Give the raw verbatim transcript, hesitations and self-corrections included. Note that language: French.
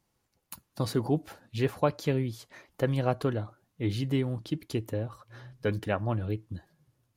Dans ce groupe, Geoffroy Kirui, Tamira Tola et Gideon Kipketer donnent clairement le rythme.